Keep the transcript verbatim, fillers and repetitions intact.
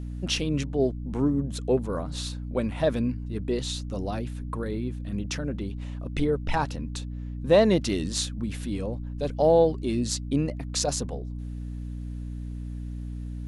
unchangeable broods over us, when heaven, the abyss, the life, grave, and eternity appear patent, then it is, we feel, that all is inaccessible.